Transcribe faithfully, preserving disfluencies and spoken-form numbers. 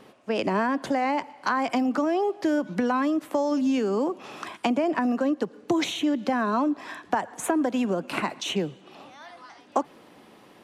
Wait, uh, Claire, I am going to blindfold you, and then I'm going to push you down, but somebody will catch you.